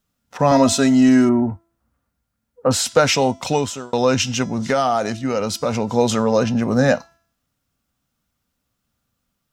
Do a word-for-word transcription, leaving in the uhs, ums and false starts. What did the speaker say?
promising you a special, closer relationship with God if you had a special, closer relationship with him.